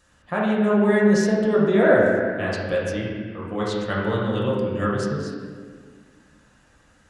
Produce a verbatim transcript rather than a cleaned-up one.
How do you know we're in the center of the earth? Asked Betsy, her voice trembling a little through nervousness.